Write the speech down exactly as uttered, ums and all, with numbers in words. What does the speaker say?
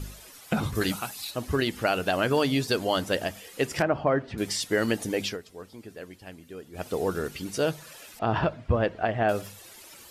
I'm pretty, oh, I'm pretty proud of that one. I've only used it once. I, I, it's kind of hard to experiment to make sure it's working because every time you do it, you have to order a pizza. Uh, but I have,